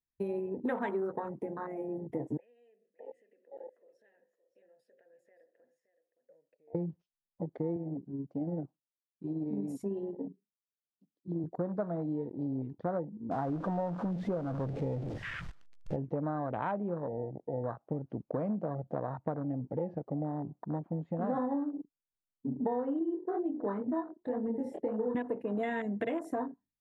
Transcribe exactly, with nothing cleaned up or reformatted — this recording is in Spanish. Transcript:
Eh, los ayudo con el tema de internet, ese tipo de cosas que no sepan hacer, pues. Ok, ok, entiendo. Y, Sí, y cuéntame, y, y claro, ahí cómo funciona, porque el tema horario, o, o vas por tu cuenta, o trabajas para una empresa, ¿cómo, cómo funciona eso? no, voy por mi cuenta, realmente sí tengo una pequeña empresa